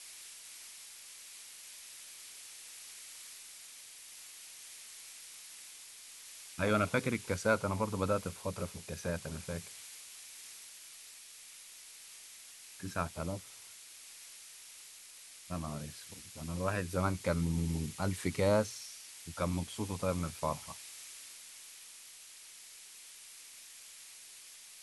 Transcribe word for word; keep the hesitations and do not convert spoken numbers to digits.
ايوه انا فاكر الكاسات، انا برضو بدأت في فترة في الكاسات انا فاكر. تسعة آلاف؟ يا نهار اسود، انا الواحد زمان كان ألف كاس وكان مبسوط وطاير من الفرحة.